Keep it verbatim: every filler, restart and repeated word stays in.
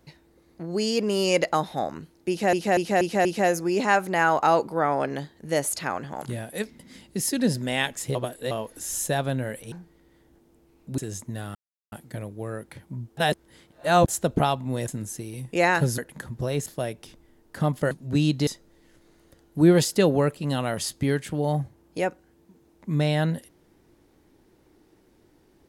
we need a home because because because because we have now outgrown this townhome. Yeah, if, as soon as Max hit about, about seven or eight, this is not, not gonna work. But that's the problem with and see. Yeah, because place like comfort. We did. We were still working on our spiritual. Yep. Man.